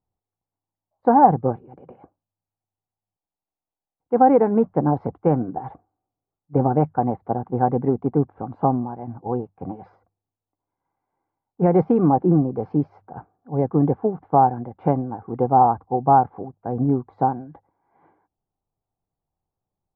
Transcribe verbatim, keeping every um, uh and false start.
Så här började det. Det var redan mitten av september. Det var veckan efter att vi hade brutit upp från sommaren och Ekenäs. Vi hade simmat in i det sista och jag kunde fortfarande känna hur det var att gå barfota i mjuk sand.